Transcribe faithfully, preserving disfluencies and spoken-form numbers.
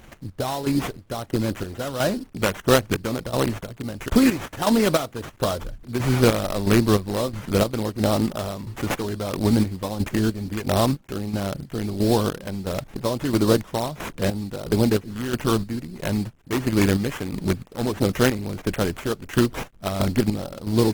Dolly's documentary. Is that right? That's correct, the Donut Dolly's documentary. Please tell me about this project. This is a, a labor of love that I've been working on. Um, it's a story about women who volunteered in Vietnam during uh, during the war, and uh, they volunteered with the Red Cross, and uh, they went a year tour of duty, and basically their mission, with almost no training, was to try to cheer up the troops, uh, give them a little